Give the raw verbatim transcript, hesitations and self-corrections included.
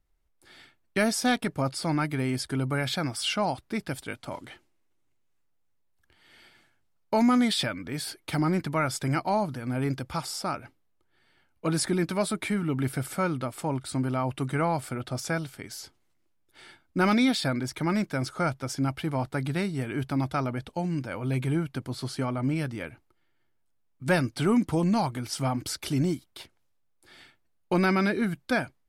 Jag är säker på att sådana grejer skulle börja kännas tjatigt efter ett tag. Om man är kändis kan man inte bara stänga av det när det inte passar. Och det skulle inte vara så kul att bli förföljd av folk som vill ha autografer och ta selfies. När man är kändis kan man inte ens sköta sina privata grejer utan att alla vet om det och lägger ut det på sociala medier. Väntrum på nagelsvampsklinik. Och när man är ute